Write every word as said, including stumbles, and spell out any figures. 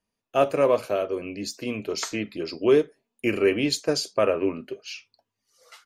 Ha trabajado en distintos sitios web y revistas para adultos.